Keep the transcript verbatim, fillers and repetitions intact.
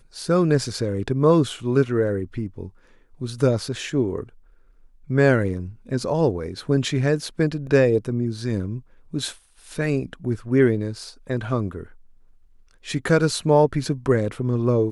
so necessary to most literary people, was thus assured. Marian, as always, when she had spent a day at the museum, was faint with weariness and hunger. She cut a small piece of bread from a loaf